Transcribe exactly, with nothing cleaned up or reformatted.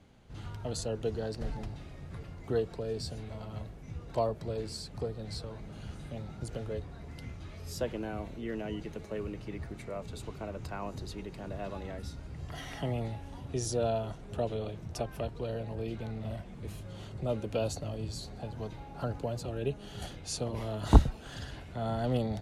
Obviously, our big guys making great plays and uh, power plays clicking, so I mean, it's been great. Second now, year now, you get to play with Nikita Kucherov. Just what kind of a talent is he to kind of have on the ice? I mean, he's uh, probably like top five player in the league, and uh, if not the best now, he's has what one hundred points already. So, uh, uh, I mean,